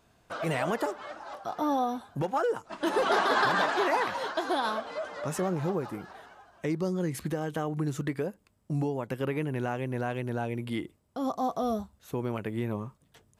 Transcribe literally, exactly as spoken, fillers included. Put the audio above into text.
ඒ නෑ මචං. ඔව්. බබල්ලා. මම දැක්කේ නෑ. පස්සේ මං ඇහුවා ඉතින්. ඇයි බං අර ඉස්පිතාලට ආපු මිනිස්සු ටික උඹව වට කරගෙන නෙලාගෙන නෙලාගෙන නෙලාගෙන ගියේ? ඔව් ඔව් ඔව්. සෝමේ මට කියනවා